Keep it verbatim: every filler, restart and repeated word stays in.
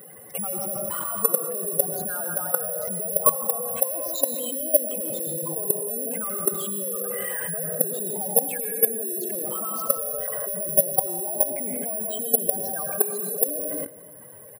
Kind of positive for the West Nile virus. They are the first two human cases recorded in the county this year. Both patients have been treated and released from the hospital. There have been eleven confirmed human West Nile cases in